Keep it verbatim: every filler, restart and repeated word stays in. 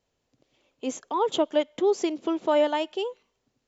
Is all chocolate too sinful for your liking?